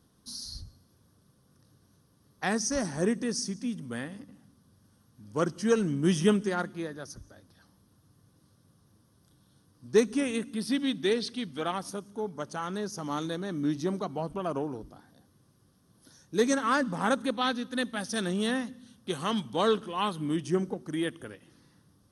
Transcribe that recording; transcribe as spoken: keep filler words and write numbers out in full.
ऐसे heritage cities में virtual museum तैयार किया जा सकता है क्या? देखिए, किसी भी देश की विरासत को बचाने संभालने में म्यूजियम का बहुत बड़ा रोल होता है। लेकिन आज भारत के पास इतने पैसे नहीं हैं कि हम वर्ल्ड क्लास म्यूजियम को क्रिएट करें।